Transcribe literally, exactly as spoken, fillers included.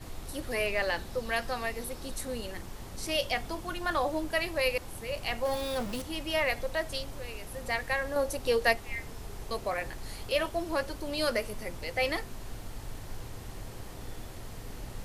কি হয়ে গেলাম, তোমরা তো আমার কাছে কিছুই না। সে এত পরিমাণ অহংকারী হয়ে গেছে এবং বিহেভিয়ার এতটা চেঞ্জ হয়ে গেছে যার কারণে হচ্ছে কেউ তাকে আর পছন্দ করে না। এরকম হয়তো তুমিও দেখে থাকবে, তাই না?